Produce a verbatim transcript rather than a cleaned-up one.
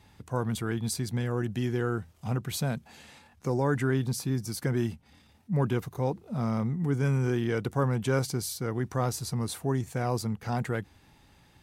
Departments or agencies may already be there one hundred percent. The larger agencies, it's going to be more difficult. Um, within the uh, Department of Justice, uh, we process almost forty thousand contracts.